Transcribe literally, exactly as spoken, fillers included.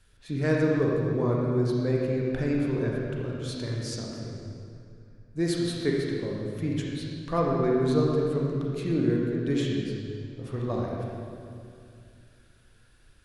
She had the look of one who is making a painful effort to understand something. This was fixed upon her features, probably resulting from the peculiar conditions of her life.